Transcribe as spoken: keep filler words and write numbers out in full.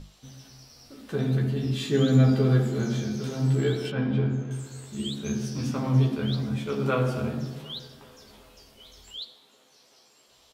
tej takiej siły natury, która się prezentuje wszędzie i to jest niesamowite, jak ona się odwraca.